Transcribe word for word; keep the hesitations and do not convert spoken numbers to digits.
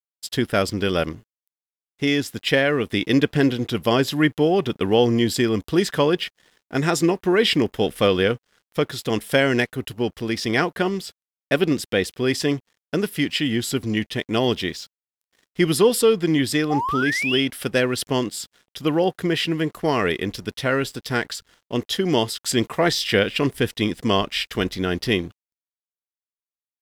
two thousand eleven. He is the chair of the Independent Advisory Board at the Royal New Zealand Police College and has an operational portfolio focused on fair and equitable policing outcomes, evidence-based policing, and the future use of new technologies. He was also the New Zealand Police lead for their response to the Royal Commission of Inquiry into the terrorist attacks on two mosques in Christchurch on fifteenth March twenty nineteen.